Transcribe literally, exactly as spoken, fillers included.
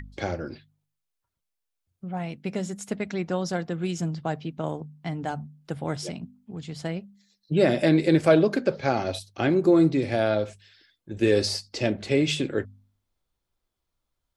pattern. Right, because it's typically those are the reasons why people end up divorcing, yeah. Would you say? Yeah, and, and if I look at the past, I'm going to have this temptation or